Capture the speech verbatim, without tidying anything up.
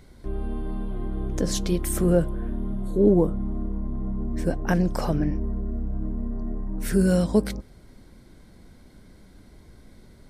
Das steht für Ruhe, für Ankommen, für Rückzug.